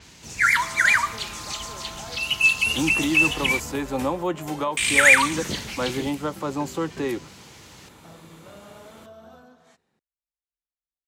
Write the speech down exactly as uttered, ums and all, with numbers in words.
Incrível pra vocês, eu não vou divulgar o que é ainda, mas a gente vai fazer um sorteio.